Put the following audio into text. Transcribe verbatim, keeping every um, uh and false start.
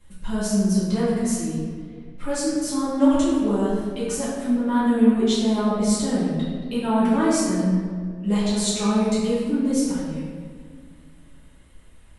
Persons of delicacy, presents are not of worth except from the manner in which they are bestowed. In our advice, then, let us strive to give them this value.